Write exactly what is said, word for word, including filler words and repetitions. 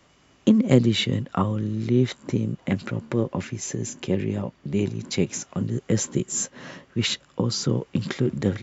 in addition our lift team and proper officers carry out daily checks on the estates which also include the